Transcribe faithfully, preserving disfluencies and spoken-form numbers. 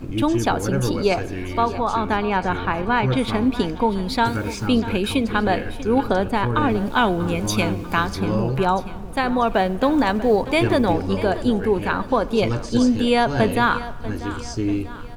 中小型企业，包括澳大利亚的海外制成品供应商，并培训他们如何在二零二五年前达成目标。在墨尔本东南部 Dandenong 一个印度杂货店 India Bazaar。